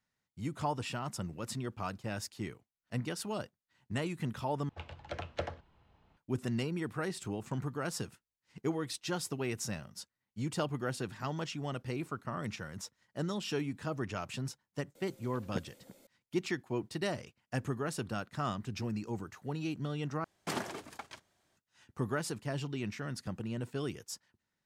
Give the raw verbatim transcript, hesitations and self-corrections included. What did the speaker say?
You call the shots on what's in your podcast queue. And guess what? Now you can call them with the Name Your Price tool from Progressive. It works just the way it sounds. You tell Progressive how much you want to pay for car insurance, and they'll show you coverage options that fit your budget. Get your quote today at Progressive dot com to join the over twenty-eight million drivers. Progressive Casualty Insurance Company and Affiliates.